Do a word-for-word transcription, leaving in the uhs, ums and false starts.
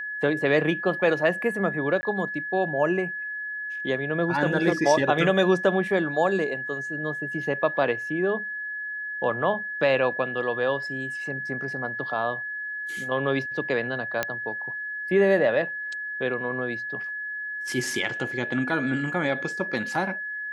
se, se ve ricos, pero ¿sabes qué? Se me figura como tipo mole. Y a mí no me gusta mucho Ándale, el sí, mole, a mí no cierto. me gusta mucho el mole, entonces no sé si sepa parecido o no, pero cuando lo veo sí, sí siem- siempre se me ha antojado. No, no he visto que vendan acá tampoco. Sí debe de haber, pero no, no he visto. Sí, es cierto, fíjate, nunca, nunca me había puesto a pensar.